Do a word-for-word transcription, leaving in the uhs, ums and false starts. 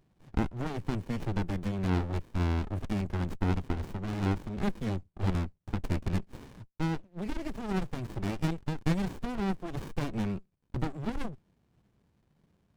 really fun feature that they do now with, uh, with Anchor and Spotify. So really awesome if you want to partake in it. Uh, we're going to get to a lot of things today, and I'm going to start off with a statement that really